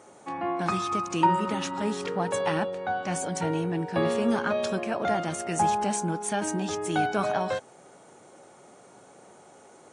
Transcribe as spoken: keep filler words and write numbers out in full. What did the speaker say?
Berichtet dem widerspricht WhatsApp, das Unternehmen könne Fingerabdrücke oder das Gesicht des Nutzers nicht sehen. Doch auch